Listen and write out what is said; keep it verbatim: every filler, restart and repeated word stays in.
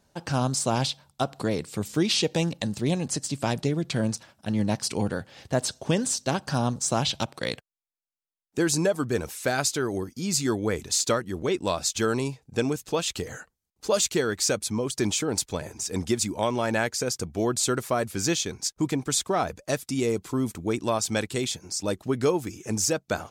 dot com slash upgrade for free shipping and three sixty-five day returns on your next order. That's quince.com slash upgrade. There's never been a faster or easier way to start your weight loss journey than with PlushCare. PlushCare accepts most insurance plans and gives you online access to board-certified physicians who can prescribe F D A-approved weight loss medications like Wegovy and Zepbound